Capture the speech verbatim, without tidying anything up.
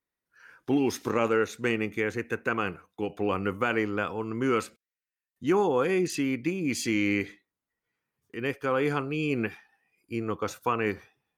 Blues Brothers-meininkiä sitten tämän koplan välillä on myös. Joo, A C D C, en ehkä ole ihan niin innokas fani